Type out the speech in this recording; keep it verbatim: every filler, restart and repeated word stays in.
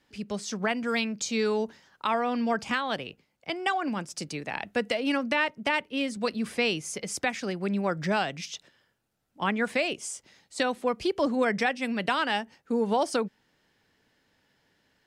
people surrendering to our own mortality. And no one wants to do that. But, th- you know, that that is what you face, especially when you are judged on your face. So for people who are judging Madonna, who have also